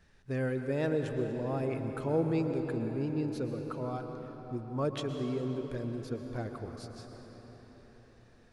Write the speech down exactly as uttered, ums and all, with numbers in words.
Their advantage would lie in combing the convenience of a cart with much of the independence of pack horses.